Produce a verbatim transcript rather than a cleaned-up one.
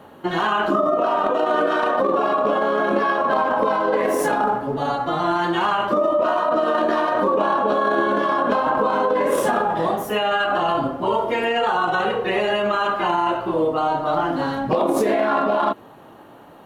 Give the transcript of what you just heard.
Na Cubabana, Cubabana, Bagualessa. Cubabana, Cubabana, Cubabana, Bagualessa. Bom seaba, no pokerela, vale pele macaco, Cubabana. Bom seaba.